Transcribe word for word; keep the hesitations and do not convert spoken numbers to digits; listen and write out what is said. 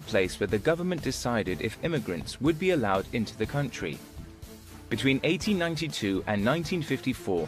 place where the government decided if immigrants would be allowed into the country. Between eighteen ninety-two and nineteen fifty-four,